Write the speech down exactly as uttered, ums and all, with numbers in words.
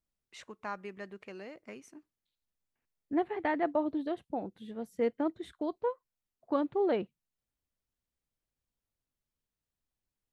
escutar a Bíblia do que ler, é isso? Na verdade, aborda os dois pontos. Você tanto escuta quanto lê.